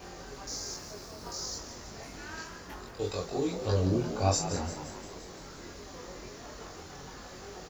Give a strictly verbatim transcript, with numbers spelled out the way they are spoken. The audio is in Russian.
кто такой рауль кастро